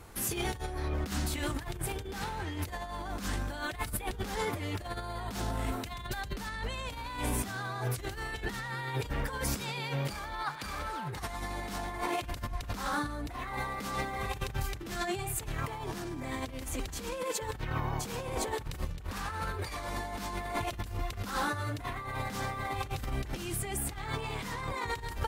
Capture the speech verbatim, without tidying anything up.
주황색 노을도 보라색 물들고 까만 밤 위에서 둘만 있고 싶어 All night, all night 너의 색깔로 나를 색칠해줘 칠해줘 All night, all night 이 세상에 하나뿐